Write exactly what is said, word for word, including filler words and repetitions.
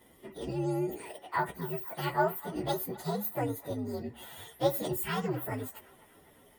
in, auf dieses herausfinden, welchen Case soll ich denn nehmen, welche Entscheidung soll ich